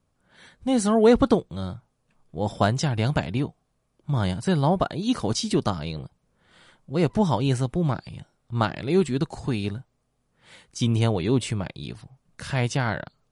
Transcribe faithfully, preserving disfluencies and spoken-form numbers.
那时候我也不懂啊，我还价两百六，妈呀，这老板一口气就答应了，我也不好意思不买呀，买了又觉得亏了。今天我又去买衣服，开价啊